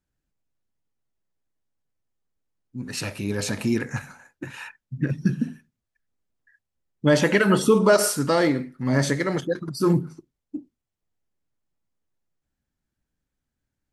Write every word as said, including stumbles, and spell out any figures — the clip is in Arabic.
شاكيرا شاكيرا. ما هي شاكيرا مش صوت بس، طيب ما هي شاكيرا مش لازم صوت.